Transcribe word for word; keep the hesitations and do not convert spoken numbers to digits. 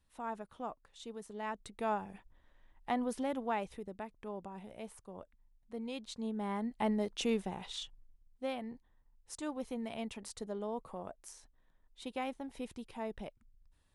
Five o'clock she was allowed to go, and was led away through the back door by her escort, the Nizhny man and the Chuvash. Then, still within the entrance to the law courts, she gave them fifty kopek.